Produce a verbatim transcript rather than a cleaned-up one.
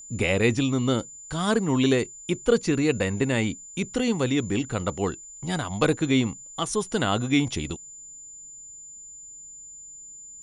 ഗാരേജിൽ നിന്ന് കാറിനുള്ളിലെ ഇത്ര ചെറിയ ഡെന്റിനായി ഇത്രയും വലിയ ബിൽ കണ്ടപ്പോൾ ഞാൻ അമ്പരക്കുകയും അസ്വസ്ഥനാകുകയും ചെയ്തു.